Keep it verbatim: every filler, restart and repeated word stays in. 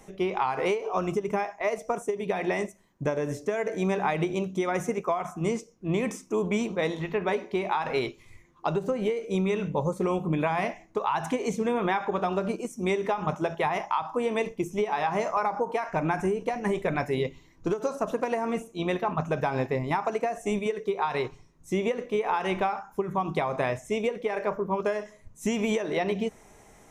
के R A और नीचे लिखा है as per SEBI guidelines the registered email ID in KYC records needs to be validated bye के आर ए। अब दोस्तों ये ईमेल बहुत से लोगों को मिल रहा है, तो आज के इस वीडियो में मैं आपको बताऊंगा कि इस मेल का मतलब क्या है, आपको ये मेल किस लिए आया है और आपको क्या करना चाहिए क्या नहीं करना चाहिए। तो दोस्तों सबसे पहले हम इस ईमेल का मतलब जान लेते हैं। यहाँ पर लिखा है सीवीएल के आर ए। सीवीएल के आर ए का फुल फॉर्म क्या होता है? सीवीएल के आर का फुल फॉर्म होता है सीवीएल यानी कि